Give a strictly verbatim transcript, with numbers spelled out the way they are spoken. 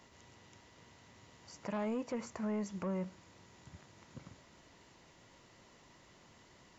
строительство избы